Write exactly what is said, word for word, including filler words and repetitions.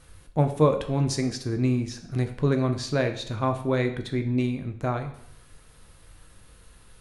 On foot one sinks to the knees, and if pulling on a sledge to halfway between knee and thigh.